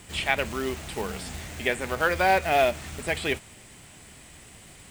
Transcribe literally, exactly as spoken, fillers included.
Chatabrew Tours. You guys ever heard of that? Uh, it's actually a